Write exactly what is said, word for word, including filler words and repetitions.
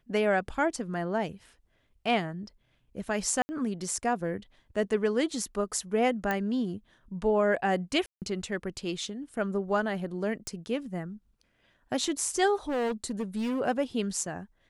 They are a part of my life, and if I suddenly discovered that the religious books read by me bore a different interpretation from the one I had learnt to give them, I should still hold to the view of Ahimsa